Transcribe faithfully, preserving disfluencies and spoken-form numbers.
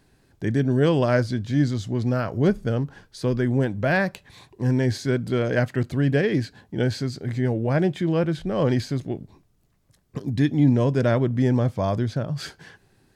They didn't realize that Jesus was not with them. So they went back and they said, uh, after three days, you know, he says, you know, why didn't you let us know? And he says, well, didn't you know that I would be in my Father's house?